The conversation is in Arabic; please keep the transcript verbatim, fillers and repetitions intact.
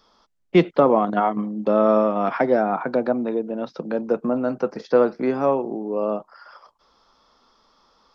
اكيد طبعا يا عم، ده حاجه حاجه جامده جدا يا اسطى، بجد اتمنى انت تشتغل فيها و...